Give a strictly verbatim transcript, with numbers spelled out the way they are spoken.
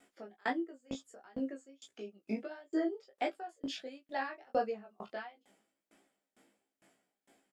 von Angesicht zu Angesicht gegenüber sind, etwas in Schräglage, aber wir haben auch da ein